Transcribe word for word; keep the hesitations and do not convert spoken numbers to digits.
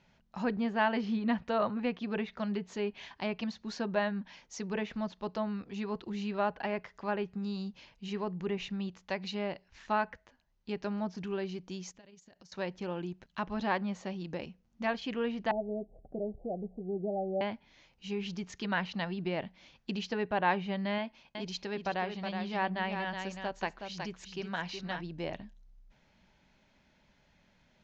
hodně záleží na tom, v jaký budeš kondici a jakým způsobem si budeš moct potom život užívat a jak kvalitní život budeš mít. Takže fakt je to moc důležitý, starej se o svoje tělo líp a pořádně se hýbej. Další důležitá věc, kterou chci, aby si věděla, je, že vždycky máš na výběr. I když to vypadá, že ne, i když to vypadá, že není žádná jiná cesta, tak vždycky máš na výběr.